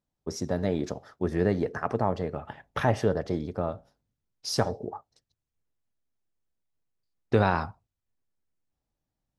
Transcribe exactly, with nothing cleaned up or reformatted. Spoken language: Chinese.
戏的那一种，我觉得也达不到这个拍摄的这一个效果，对吧？